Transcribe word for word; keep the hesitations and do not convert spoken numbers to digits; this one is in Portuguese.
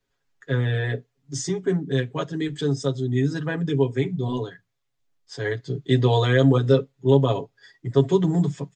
É, cinco, é, quatro vírgula cinco por cento dos Estados Unidos ele vai me devolver em dólar, certo? E dólar é a moeda global. Então todo mundo fa-